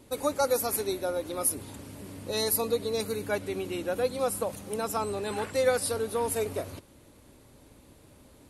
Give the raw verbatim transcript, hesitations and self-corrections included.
声かけさせていただきます。えー、その時ね、振り返ってみていただきますと、皆さんのね、持っていらっしゃる乗船券、